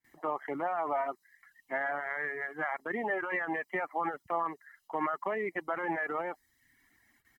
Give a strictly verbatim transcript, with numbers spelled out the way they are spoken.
داخله و رهبری نیروهای امنیتی افغانستان کمک‌هایی که برای نیروهای